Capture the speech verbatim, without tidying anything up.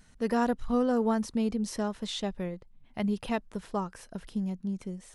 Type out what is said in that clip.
The god Apollo once made himself a shepherd, and he kept the flocks of King Admetus.